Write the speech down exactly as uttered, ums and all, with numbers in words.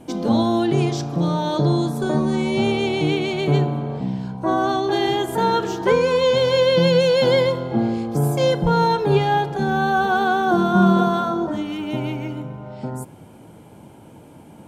Долі шквалу злив, але завжди всі пам'ятали.